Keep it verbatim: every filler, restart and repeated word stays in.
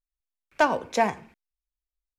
到站